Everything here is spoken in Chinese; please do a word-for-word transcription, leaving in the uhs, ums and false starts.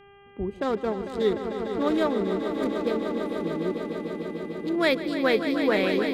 不受重视，多用于自谦不足，因为地位低微，